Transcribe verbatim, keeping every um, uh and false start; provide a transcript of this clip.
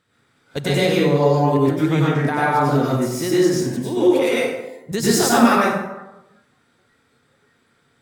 A decade along with three hundred thousand of its citizens. Okay, this is something like